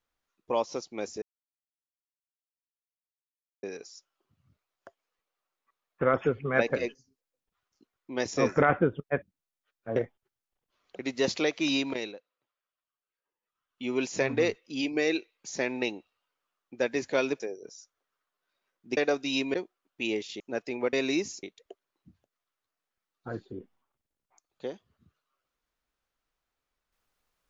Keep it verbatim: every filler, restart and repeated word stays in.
process messages. Process method. Like message. Oh, process method. Okay. It is just like an email. You will send mm-hmm. a email sending. That is called the messages. The head of the email, P H P. Nothing but is it. I see. Okay.